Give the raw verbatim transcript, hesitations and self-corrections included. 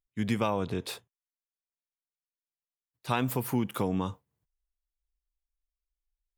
You devoured it. Time for food coma.